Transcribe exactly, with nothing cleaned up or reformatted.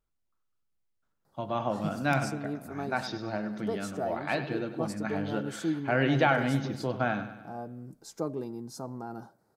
好吧，好吧，那很感慨，那习俗还是不一样的。我还是觉得过年的还是还是一家人一起做饭。Um, struggling in some manner